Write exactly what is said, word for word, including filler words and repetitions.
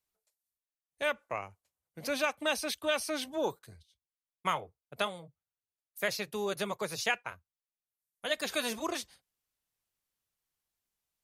Epá, então já começas com essas bocas. Mau, então fecha tu a dizer uma coisa chata. Olha que as coisas burras...